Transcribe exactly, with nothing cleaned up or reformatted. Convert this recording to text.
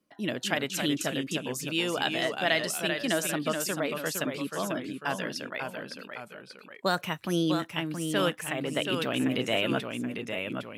you know, try to taint other people's view of it. But I just think, you know, some books are right for some people and others are right for others. Well, Kathleen, I'm so excited that you joined me today.